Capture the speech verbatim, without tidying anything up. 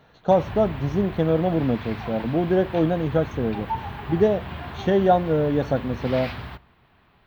kaskla dizin kenarına vurmaya çalışıyorlar. Bu direkt oyundan ihraç sebebi. Bir de şey yan e, yasak mesela.